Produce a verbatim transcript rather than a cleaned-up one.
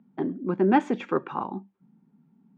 with a message for Paul.